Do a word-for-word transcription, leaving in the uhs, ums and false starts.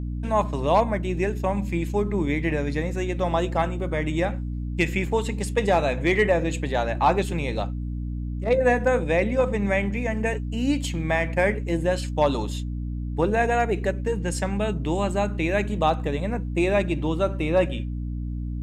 Of raw material from FIFO to weighted average, यानी sir ये तो हमारी कहानी पे बैठ गया कि फीफो से किस पे जा रहा है, वेटेड एवरेज पे जा रहा है। आगे सुनिएगा क्या ये रहता है, value of inventory under each method is as follows. बोल रहा है अगर आप इकतीस दिसंबर दो हज़ार तेरह की बात करेंगे ना, तेरह की दो हज़ार तेरह की,